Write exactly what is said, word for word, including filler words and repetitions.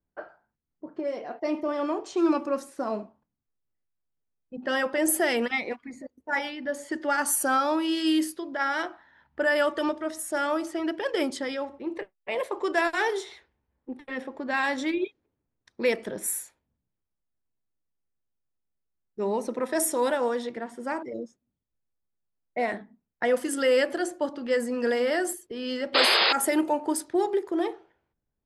Porque até então eu não tinha uma profissão. Então eu pensei, né? Eu preciso sair dessa situação e estudar para eu ter uma profissão e ser independente. Aí eu entrei na faculdade, entrei na faculdade letras. Eu sou professora hoje, graças a Deus. É. Aí eu fiz letras, português e inglês, e depois passei no concurso público, né?